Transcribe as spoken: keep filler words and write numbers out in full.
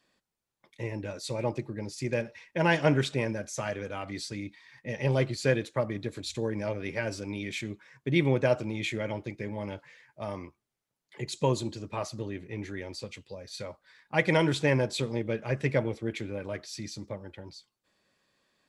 And uh, so I don't think we're going to see that. And I understand that side of it, obviously. And, and like you said, it's probably a different story now that he has a knee issue. But even without the knee issue, I don't think they want to um, expose him to the possibility of injury on such a play. So I can understand that certainly, but I think I'm with Richard that I'd like to see some punt returns.